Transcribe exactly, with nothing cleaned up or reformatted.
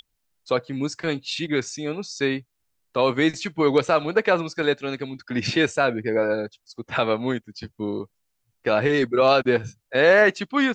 Só que música antiga, assim, eu não sei. Talvez, tipo, eu gostava muito daquelas músicas eletrônicas muito clichê, sabe? Que a galera, tipo, escutava muito, tipo, aquela Hey Brothers. É, tipo isso,